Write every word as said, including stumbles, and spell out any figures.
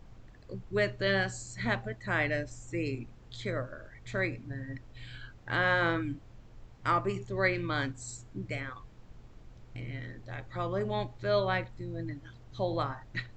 with this hepatitis C cure treatment, um, I'll be three months down, and I probably won't feel like doing a whole lot.